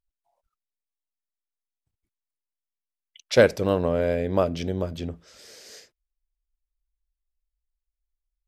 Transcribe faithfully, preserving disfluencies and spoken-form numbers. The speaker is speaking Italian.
Certo, no, no, eh, immagino, immagino.